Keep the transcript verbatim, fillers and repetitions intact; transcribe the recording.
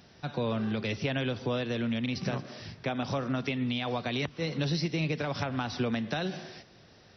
con lo que decían hoy los jugadores del Unionistas, no. que a lo mejor no tienen ni agua caliente. No sé si tienen que trabajar más lo mental.